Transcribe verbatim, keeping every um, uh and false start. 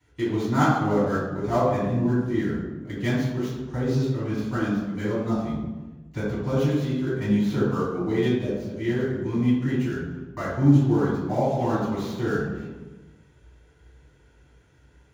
It was not, however, without an inward fear, against which the praises of his friends availed nothing, that the pleasure-seeker and usurper awaited that severe and gloomy preacher by whose words all Florence was stirred,